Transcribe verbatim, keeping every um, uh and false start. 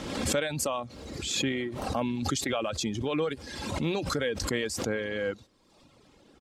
diferența și am câștigat la cinci goluri. Nu cred că este